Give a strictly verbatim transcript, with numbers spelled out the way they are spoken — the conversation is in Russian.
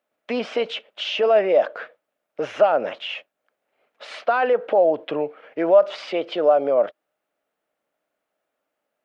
тысяч человек за ночь. Встали поутру, и вот все тела мертвы.